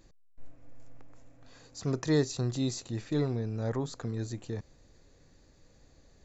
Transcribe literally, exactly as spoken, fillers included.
смотреть индийские фильмы на русском языке